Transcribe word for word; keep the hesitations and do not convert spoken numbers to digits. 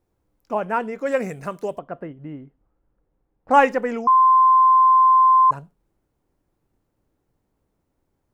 ก่อนหน้านี้ก็ยังเห็นทำตัวปกติดีใครจะไปรู้นั้น